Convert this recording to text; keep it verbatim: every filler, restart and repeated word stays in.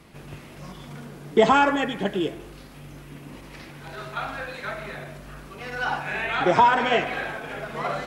बिहार में भी घटी है, बिहार में